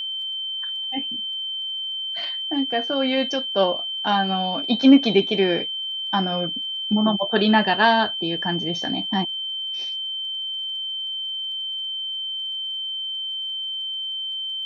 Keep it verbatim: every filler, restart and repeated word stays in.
はい。なんかそういうちょっと、あの、息抜きできる、あの、ものも取りながらっていう感じでしたね。はい。